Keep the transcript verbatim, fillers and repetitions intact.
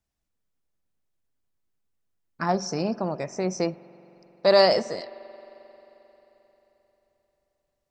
Ay, sí, como que sí, sí. Pero es,